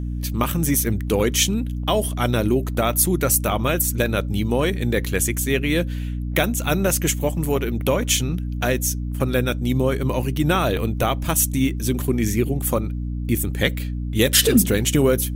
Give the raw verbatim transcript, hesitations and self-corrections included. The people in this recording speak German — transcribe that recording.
machen sie es im Deutschen auch analog dazu, dass damals Leonard Nimoy in der Classic-Serie ganz anders gesprochen wurde im Deutschen als von Leonard Nimoy im Original. Und da passt die Synchronisierung von Ethan Peck jetzt Stimmt. in Strange New Worlds